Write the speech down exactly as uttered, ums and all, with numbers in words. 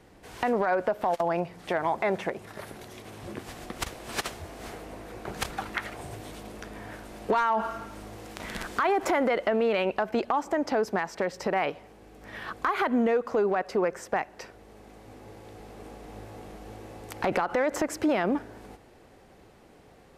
and wrote the following journal entry. Wow. I attended a meeting of the Austin Toastmasters today. I had no clue what to expect. I got there at six p m